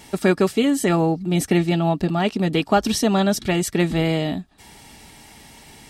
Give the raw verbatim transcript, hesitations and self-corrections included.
Foi o que eu fiz, eu me inscrevi no Open Mic, me dei quatro semanas pra escrever